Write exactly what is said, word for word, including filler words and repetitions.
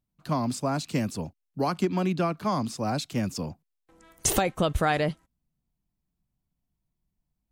com slash cancel. rocketmoney.com slash cancel. It's Fight Club Friday.